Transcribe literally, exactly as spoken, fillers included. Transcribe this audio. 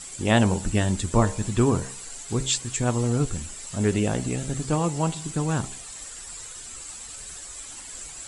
The animal began to bark at the door, which the traveler opened, under the idea that the dog wanted to go out.